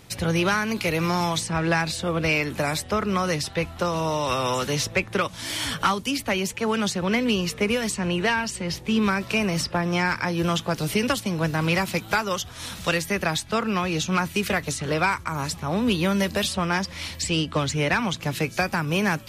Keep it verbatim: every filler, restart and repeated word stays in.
nuestro diván queremos hablar sobre el trastorno de espectro, de espectro autista, y es que, bueno, según el Ministerio de Sanidad se estima que en España hay unos cuatrocientos cincuenta mil afectados por este trastorno, y es una cifra que se eleva a hasta un millón de personas si consideramos que afecta también a